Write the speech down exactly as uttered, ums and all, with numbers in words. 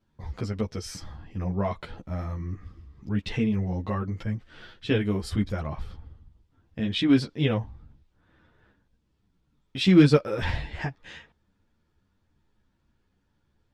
because I built this, you know, rock um, retaining wall garden thing. She had to go sweep that off. And she was, you know, she was... Uh,